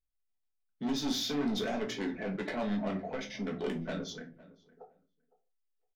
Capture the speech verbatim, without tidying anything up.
Missus Simmons' attitude had become unquestionably menacing.